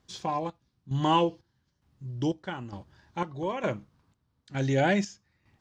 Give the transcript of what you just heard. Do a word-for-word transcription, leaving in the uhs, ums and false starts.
fala mal do canal. Agora, aliás,